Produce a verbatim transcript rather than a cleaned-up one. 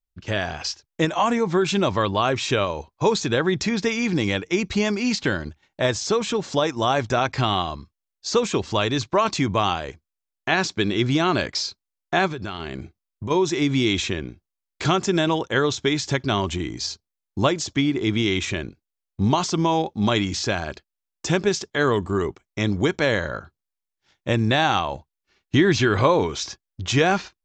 Cast, an audio version of our live show, hosted every Tuesday evening at eight p.m. Eastern at social flight live dot com. Social Flight is brought to you by Aspen Avionics, Avidyne, Bose Aviation, Continental Aerospace Technologies, Lightspeed Aviation, Massimo MightySat, Tempest Aero Group, and Whip Air. And now, here's your host, Jeff